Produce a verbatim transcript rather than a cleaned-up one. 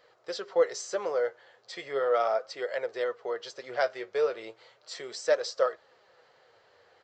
This report is similar to your uh, to your end of day report, just that you have the ability to set a start.